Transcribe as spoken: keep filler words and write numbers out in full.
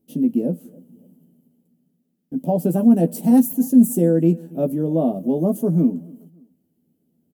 to give. And Paul says, I want to test the sincerity of your love. Well, love for whom?